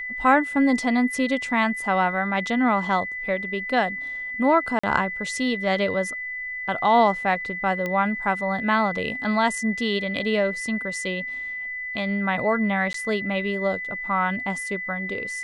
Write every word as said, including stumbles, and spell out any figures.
Apart from the tendency to trance, however, my general health appeared to be good, nor could I perceive that it was at all affected by the one prevalent malady, unless indeed an idiosyncrasy in my ordinary sleep may be looked upon as superinduced.